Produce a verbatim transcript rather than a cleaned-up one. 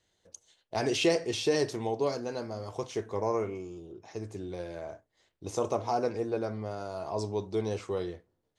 يعني الشاهد الشاهد في الموضوع اللي انا ما ما اخدش القرار ال- حته ال- الستارت اب حالا الا لما اظبط الدنيا شويه.